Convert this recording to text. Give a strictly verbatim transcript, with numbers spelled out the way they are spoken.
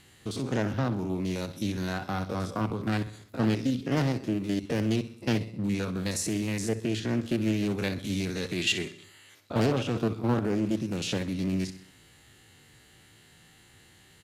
Az ukrán háború miatt írná át az alkotmány, amely így lehetővé tenni egy újabb veszélyhelyzet és rendkívüli jogrend kihirdetését. A javaslatot Varga Judit igazságügyi miniszter